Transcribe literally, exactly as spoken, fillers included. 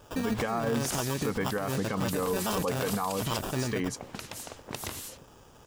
the guys that they draft me come and go, but like the knowledge stays